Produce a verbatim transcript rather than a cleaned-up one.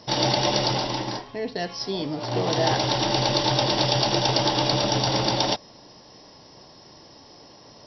There's that seam. Let's go with that.